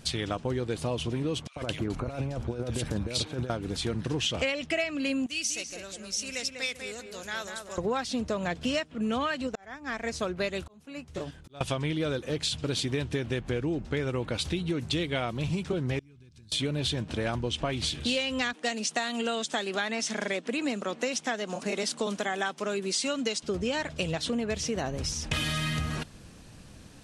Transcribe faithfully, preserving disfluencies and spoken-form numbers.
el apoyo de Estados Unidos para que Ucrania pueda defenderse de la agresión rusa. El Kremlin dice que los misiles Patriot donados por Washington a Kiev no ayudarán a resolver el conflicto. La familia del expresidente de Perú, Pedro Castillo, llega a México en medio de tensiones entre ambos países. Y en Afganistán, los talibanes reprimen protesta de mujeres contra la prohibición de estudiar en las universidades.